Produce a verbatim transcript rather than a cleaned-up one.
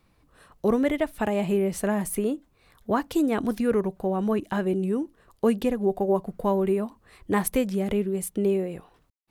Ũrũmĩrĩre bara ya Haile Selassie, wakinya mũthiũrũrũko wa Moi Avenue, ũingĩre guoko gwaku kwa ũrĩo na stage ya Railways nĩyo ĩyo.